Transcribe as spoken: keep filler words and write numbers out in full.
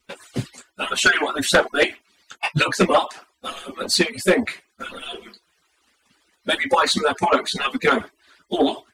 Uh, I'll show you what they've sent me. Look them up um, and see what you think. Um, maybe buy some of their products and have a go. Or